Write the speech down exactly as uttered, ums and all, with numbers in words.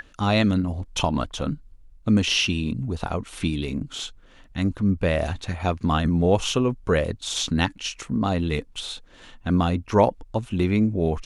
I am an automaton, a machine without feelings, and can bear to have my morsel of bread snatched from my lips, and my drop of living water